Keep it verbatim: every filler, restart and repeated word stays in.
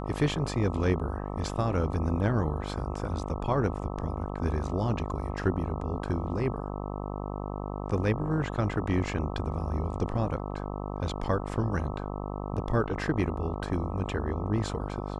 Efficiency of labor is thought of in the narrower sense as the part of the product that is logically attributable to labor. The laborer's contribution to the value of the product, as part from rent, the part attributable to material resources.